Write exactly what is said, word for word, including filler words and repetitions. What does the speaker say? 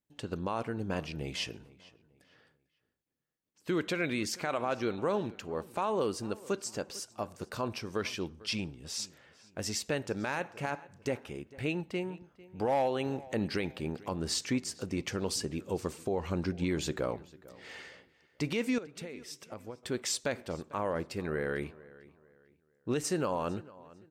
to the modern imagination. Through Eternity's Caravaggio in Rome tour follows in the footsteps of the controversial genius, as he spent a madcap decade painting, brawling, and drinking on the streets of the Eternal City over four hundred years ago. To give you a taste of what to expect on our itinerary, listen on